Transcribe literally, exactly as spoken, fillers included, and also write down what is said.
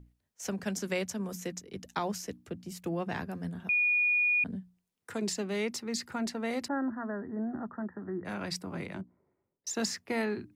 som konservator må sætte et afsæt på de store værker, man har haft. Konservator, hvis konservatoren har været inde og konservere og restaurere, så skal